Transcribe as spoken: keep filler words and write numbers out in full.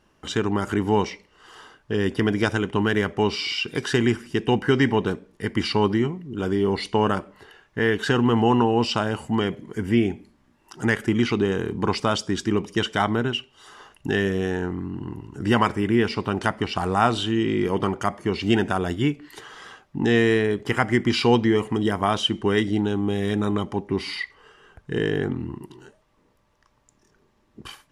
ξέρουμε ακριβώς ε, και με την κάθε λεπτομέρεια πώς εξελίχθηκε το οποιοδήποτε επεισόδιο, δηλαδή ως τώρα ε, ξέρουμε μόνο όσα έχουμε δει να εκτιλήσονται μπροστά στις τηλεοπτικές κάμερες, ε, διαμαρτυρίες όταν κάποιος αλλάζει, όταν κάποιος γίνεται αλλαγή, ε, και κάποιο επεισόδιο έχουμε διαβάσει που έγινε με έναν από τους ε,